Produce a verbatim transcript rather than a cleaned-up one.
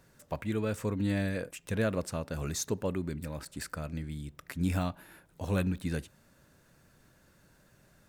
V papírové formě dvacátého čtvrtého listopadu by měla z tiskárny vyjít kniha Ohlédnutí za